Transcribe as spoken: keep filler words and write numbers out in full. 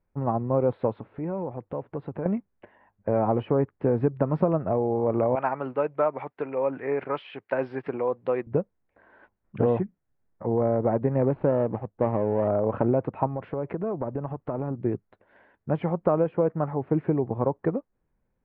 من على النار يس، اصفيها واحطها في طاسه تاني، آه، على شويه زبده مثلا، او لو انا عامل دايت بقى بحط اللي هو الايه الرش بتاع الزيت اللي هو الدايت ده. اه. ماشي. وبعدين يا باشا بحطها و- واخليها تتحمر شويه كده، وبعدين احط عليها البيض. ماشي، احط عليها شويه ملح وفلفل وبهارات كده.